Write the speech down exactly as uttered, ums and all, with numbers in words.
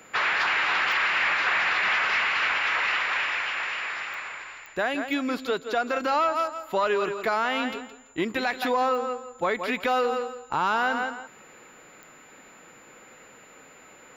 Thank you, Mister Chandradas, for your kind, intellectual, poetical, and